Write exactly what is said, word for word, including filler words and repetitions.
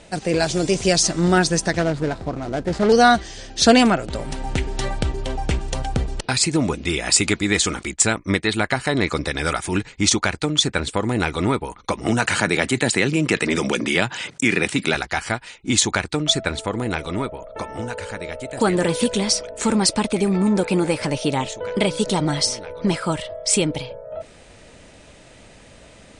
Las noticias más destacadas de la jornada. Te saluda Sonia Maroto. Ha sido un buen día, así que pides una pizza, metes la caja en el contenedor azul y su cartón se transforma en algo nuevo, como una caja de galletas de alguien que ha tenido un buen día, y recicla la caja y su cartón se transforma en algo nuevo, como una caja de galletas. Cuando reciclas, formas parte de un mundo que no deja de girar. Recicla más, mejor, siempre.